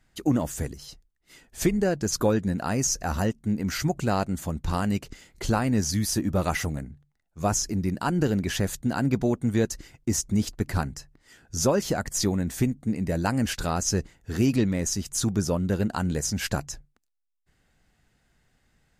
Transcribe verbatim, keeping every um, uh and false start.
unauffällig. Finder des goldenen Eis erhalten im Schmuckladen von Panik kleine süße Überraschungen. Was in den anderen Geschäften angeboten wird, ist nicht bekannt. Solche Aktionen finden in der Langen Straße regelmäßig zu besonderen Anlässen statt.